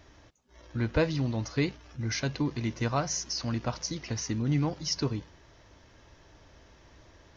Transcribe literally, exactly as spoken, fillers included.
Le pavillon d'entrée, le château et les terrasses sont les parties classées monuments historiques.